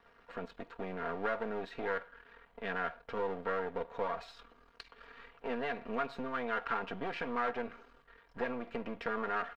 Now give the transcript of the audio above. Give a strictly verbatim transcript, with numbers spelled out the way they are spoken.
difference between our revenues here and our total variable costs. And then, once knowing our contribution margin, then we can determine our